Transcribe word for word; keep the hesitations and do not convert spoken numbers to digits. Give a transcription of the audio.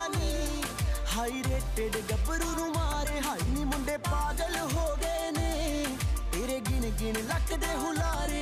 High rated गबरू नू मारे high नी मुंडे पागल हो गए ने तेरे गिन गिन लक दे हुलारे।